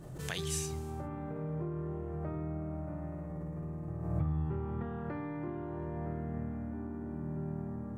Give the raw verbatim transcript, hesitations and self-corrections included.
país.